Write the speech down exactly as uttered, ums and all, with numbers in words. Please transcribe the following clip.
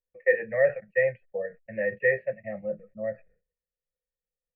Located north of Jamesport in the adjacent hamlet of Northford.